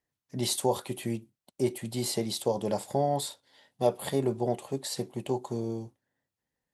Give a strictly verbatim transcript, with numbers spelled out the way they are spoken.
L'histoire que tu étudies, c'est l'histoire de la France. Mais après, le bon truc, c'est plutôt que